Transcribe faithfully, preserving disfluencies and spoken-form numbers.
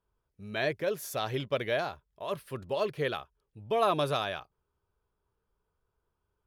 میں کل ساحل پر گیا اور فٹ بال کھیلا۔ بڑا مزہ آیا۔